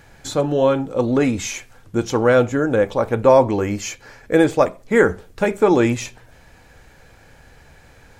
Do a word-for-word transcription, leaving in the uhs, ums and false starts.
someone a leash that's around your neck, like a dog leash, and it's like, here, take the leash.